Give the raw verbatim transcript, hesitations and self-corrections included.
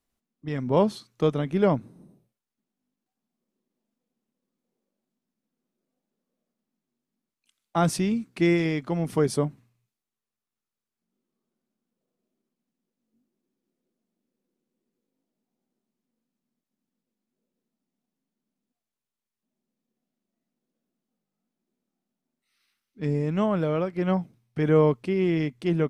Bien, ¿vos? ¿Todo tranquilo? Ah, sí, ¿qué, cómo fue eso? Eh, no, la verdad que no. Pero, ¿qué, qué es lo